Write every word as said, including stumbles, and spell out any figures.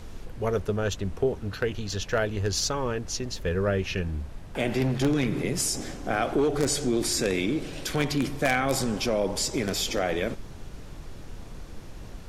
one of the most important treaties Australia has signed since Federation. And in doing this, uh, AUKUS will see twenty thousand jobs in Australia.